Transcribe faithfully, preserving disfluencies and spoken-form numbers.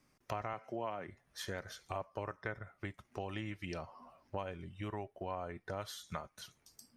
Paraguay shares a border with Bolivia, while Uruguay does not.